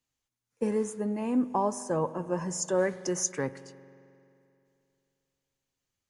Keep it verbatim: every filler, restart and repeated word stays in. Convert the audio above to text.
It is the name also of a historic district.